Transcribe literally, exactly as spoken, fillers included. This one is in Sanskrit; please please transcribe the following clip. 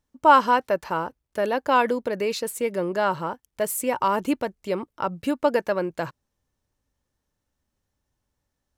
पम्पाः तथा तलकाडु प्रदेशस्य गङ्गाः तस्य आधिपत्यम् अभ्युपगतवन्तः।